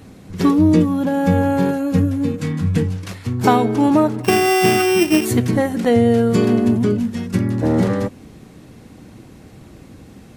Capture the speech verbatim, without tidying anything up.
Alguma coisa se perdeu.